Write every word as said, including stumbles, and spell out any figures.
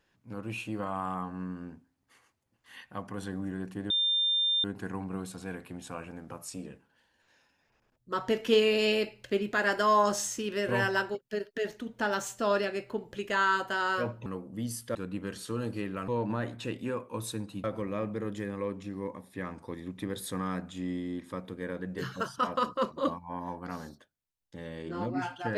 non riusciva mm, a proseguire, ho detto io devo interrompere questa serie perché mi sta facendo impazzire. Ma perché per i paradossi, per, Troppo, la co- per- per tutta la storia che è complicata? troppo l'ho vista di persone che l'hanno mai, cioè io ho sentito con l'albero genealogico a fianco di tutti i personaggi, il fatto che era del, del passato, no, veramente. Eh, non No, guarda, riuscire